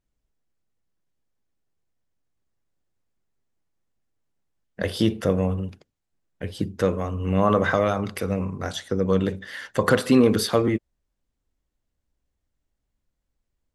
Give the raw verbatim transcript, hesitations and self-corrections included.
اكيد طبعا. اكيد طبعا، ما هو انا بحاول اعمل كده، عشان كده بقول لك فكرتيني باصحابي.